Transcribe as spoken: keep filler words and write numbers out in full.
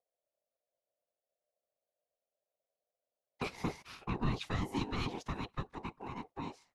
Eu gosto de fazer médios também pra poder comer depois.